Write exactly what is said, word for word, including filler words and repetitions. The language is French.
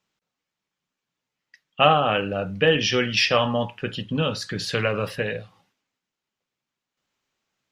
Ah! la belle jolie charmante petite noce que cela va faire !